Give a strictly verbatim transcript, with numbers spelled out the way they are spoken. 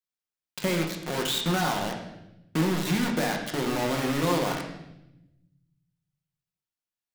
taste, or smell brings you back to a moment in your life.